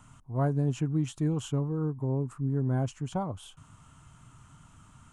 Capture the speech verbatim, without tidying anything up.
Why then should we steal silver or gold from your master's house?